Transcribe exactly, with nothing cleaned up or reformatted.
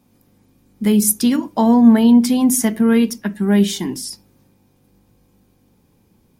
They still all maintain separate operations.